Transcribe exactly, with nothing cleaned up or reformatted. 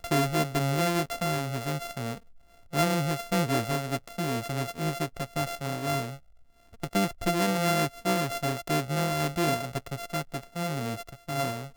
So he had been merely plying his instrument, running his fingers over the keys in his easy professional way, but these preliminary flourishes gave no idea of the constructive harmonies to follow.